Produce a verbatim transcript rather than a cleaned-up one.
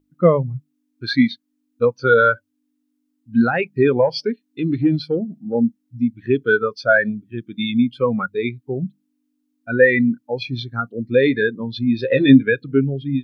te komen. Precies. Dat uh, lijkt heel lastig in beginsel, want die begrippen, dat zijn begrippen die je niet zomaar tegenkomt. Alleen als je ze gaat ontleden, dan zie je ze en in de wettenbundel zie je